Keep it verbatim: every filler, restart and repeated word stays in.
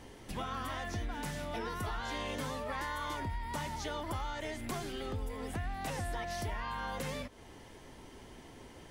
Watch and watching around, fight your hardest but lose. It's like shouting.